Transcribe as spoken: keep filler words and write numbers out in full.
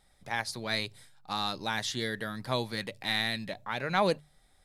passed away uh, last year during COVID, and I don't know, it